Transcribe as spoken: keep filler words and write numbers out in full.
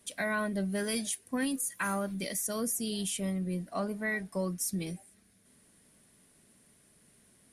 around the village points out the association with Oliver Goldsmith.